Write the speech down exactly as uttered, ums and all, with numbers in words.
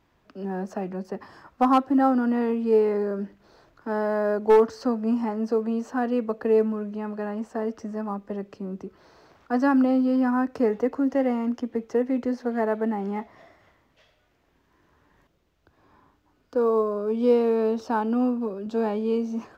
साइडों से। वहाँ पे ना उन्होंने ये गोट्स हो गई, हैंस हो गई, सारे बकरे मुर्गियाँ वगैरह ये सारी चीज़ें वहाँ पे रखी हुई थी। अच्छा हमने ये यहाँ खेलते खुलते रहे हैं, इनकी पिक्चर वीडियोस वगैरह बनाई हैं। तो ये सानू जो है ये